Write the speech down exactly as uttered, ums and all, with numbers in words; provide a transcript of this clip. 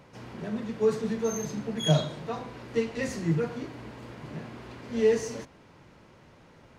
Minha mãe indicou, esse livro havia sido publicado. Então, tem esse livro aqui, né, e esse